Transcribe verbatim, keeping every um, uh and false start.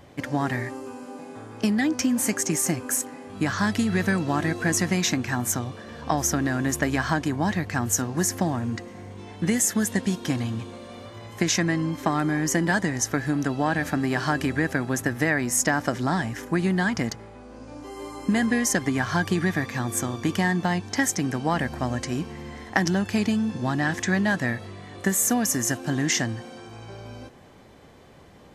water. In nineteen sixty-six, Yahagi River Water Preservation Council, also known as the Yahagi Water Council, was formed. This was the beginning. Fishermen, farmers, and others for whom the water from the Yahagi River was the very staff of life were united. Members of the Yahagi River Council began by testing the water quality and locating, one after another, the sources of pollution.